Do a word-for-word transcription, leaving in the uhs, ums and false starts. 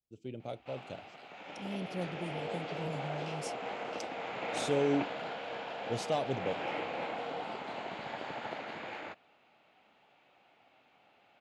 the Freedom Park podcast. I'm thrilled to be here. Thank you for having us. So we'll start with the book.